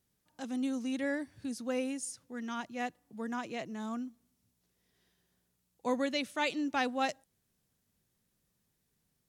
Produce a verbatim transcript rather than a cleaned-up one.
of a new leader whose ways were not yet were not yet known? Or were they frightened by what